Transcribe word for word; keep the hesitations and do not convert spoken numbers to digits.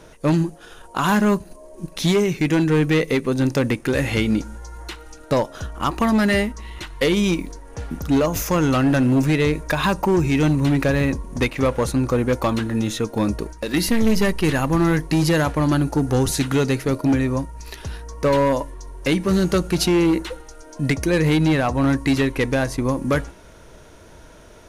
ଏବଂ ଆର କିଏ ହିରୋଇନ୍ ରହିବେ ଏ ପର୍ଯ୍ୟନ୍ତ ଡିକ୍ଲେୟାର ହେଇନି। ତ ଆପଣମାନେ ଏଇ ଲଭ୍ ଫର୍ ଲଣ୍ଡନ ମୁଭିରେ କାହାକୁ ହିରୋଇନ୍ ଭୂମିକାରେ ଦେଖିବା ପସନ୍ଦ କରିବେ କମେଣ୍ଟରେ ନିଶ୍ଚୟ କୁହନ୍ତୁ। ରିସେଣ୍ଟଲି ଯାକି ରାବଣର ଟିଜର ଆପଣମାନଙ୍କୁ ବହୁତ ଶୀଘ୍ର ଦେଖିବାକୁ ମିଳିବ। ତ ଏଇ ପର୍ଯ୍ୟନ୍ତ କିଛି ଡିକ୍ଲେୟାର ହେଇନି ରାବଣର ଟିଜର କେବେ ଆସିବ, ବଟ୍